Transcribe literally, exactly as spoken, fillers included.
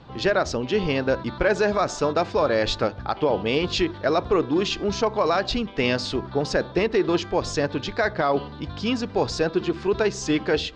geração de renda e preservação da floresta. Atualmente, ela produz um chocolate intenso, com setenta e dois por cento de cacau e quinze por cento de frutas secas